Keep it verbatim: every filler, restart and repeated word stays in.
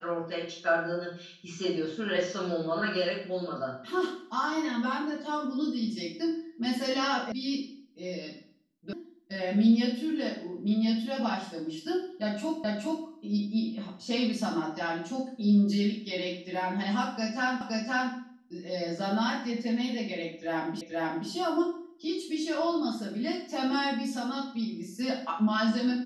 ortaya çıkardığını hissediyorsun ressam olmana gerek olmadan. Hah, aynen ben de tam bunu diyecektim. Mesela bir e, e, minyatürle minyatüre başlamıştım. Ya çok ya çok i, i, şey bir sanat yani çok incelik gerektiren hani hakikaten hakikaten e, zanaat yeteneği de gerektiren bir, gerektiren bir şey ama hiçbir şey olmasa bile temel bir sanat bilgisi, malzeme